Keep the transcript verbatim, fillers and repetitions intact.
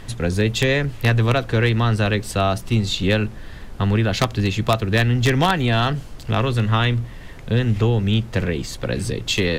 unsprezece. E adevărat că Ray Manzarek s-a stins și el, a murit la șaptezeci și patru de ani în Germania, la Rosenheim, în două mii treisprezece.